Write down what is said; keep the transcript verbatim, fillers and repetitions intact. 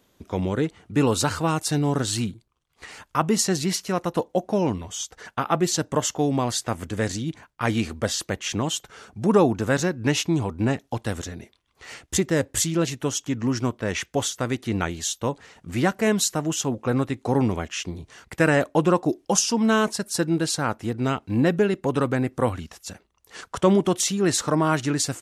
komory bylo zachváceno rzí. Aby se zjistila tato okolnost a aby se prozkoumal stav dveří a jejich bezpečnost, budou dveře dnešního dne otevřeny. Při té příležitosti dlužno též postaviti najisto, v jakém stavu jsou klenoty korunovační, které od roku osmnáct set sedmdesát jedna nebyly podrobeny prohlídce. K tomuto cíli shromáždili se v